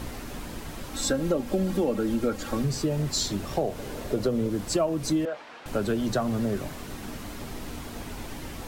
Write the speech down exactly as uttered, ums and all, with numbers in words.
神的工作的一个承先启后的这么一个交接的这一章的内容。